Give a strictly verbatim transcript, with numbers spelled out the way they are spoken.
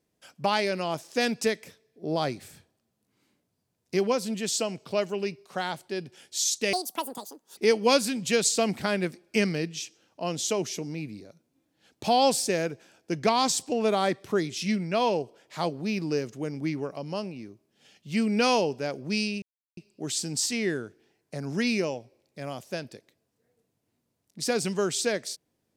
by an authentic life. It wasn't just some cleverly crafted stage presentation. It wasn't just some kind of image on social media. Paul said, the gospel that I preach, you know how we lived when we were among you. You know that we were sincere and real and authentic. He says in verse six,